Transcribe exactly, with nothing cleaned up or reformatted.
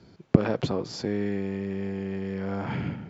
perhaps I would say uh